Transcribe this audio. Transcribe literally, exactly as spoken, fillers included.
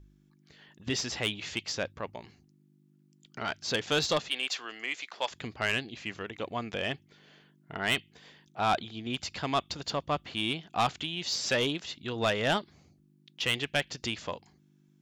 this is how you fix that problem. Alright, so first off, you need to remove your cloth component if you've already got one there. Alright, uh, you need to come up to the top up here. After you've saved your layout, change it back to default.